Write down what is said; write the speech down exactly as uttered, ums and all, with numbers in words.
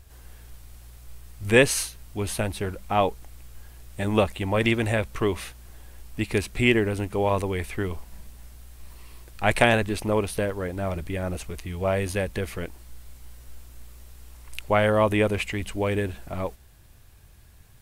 This was censored out. And look, you might even have proof, because Peter doesn't go all the way through. I kind of just noticed that right now, to be honest with you. Why is that different? Why are all the other streets whited out?